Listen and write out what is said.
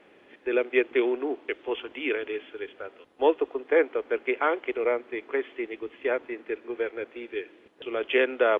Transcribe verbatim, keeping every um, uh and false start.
dell'ambiente ONU e posso dire di essere stato molto contento perché anche durante questi negoziati intergovernativi sull'agenda